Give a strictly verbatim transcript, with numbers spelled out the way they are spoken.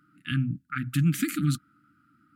And I didn't think it was